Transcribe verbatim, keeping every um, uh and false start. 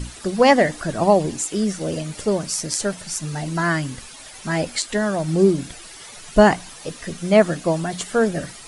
The weather could always easily influence the surface of my mind, my external mood, but it could never go much further.